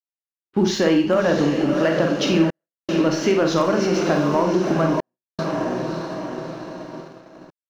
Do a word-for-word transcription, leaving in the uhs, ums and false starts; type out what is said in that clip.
Posseïdora d'un complet arxiu, les seves obres estan molt documentades.